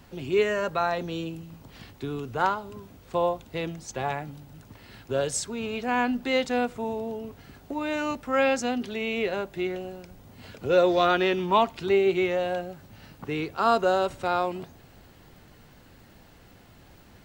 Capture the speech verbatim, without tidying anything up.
Here by me, do thou for him stand. The sweet and bitter fool will presently appear. The one in motley here, the other found